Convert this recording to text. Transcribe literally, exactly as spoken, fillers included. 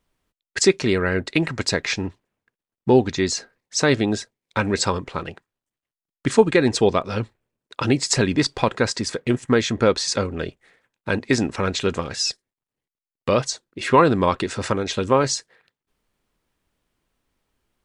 particularly around income protection, mortgages, savings, and retirement planning. Before we get into all that though, I need to tell you this podcast is for information purposes only and isn't financial advice. But if you are in the market for financial advice,